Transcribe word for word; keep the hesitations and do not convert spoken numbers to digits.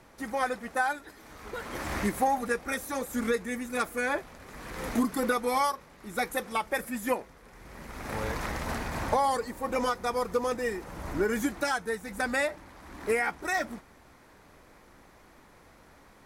qui vont à l'hôpital, ils font des pressions sur les grévistes de la faim pour que d'abord ils acceptent la perfusion. Ouais. Or, il faut d'abord demander le résultat des examens et après vous